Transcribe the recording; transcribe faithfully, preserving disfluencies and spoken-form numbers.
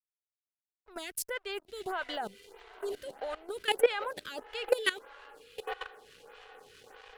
ম্যাচটা দেখবো ভাবলাম, কিন্তু অন্য কাজে এমন আটকে গেলাম।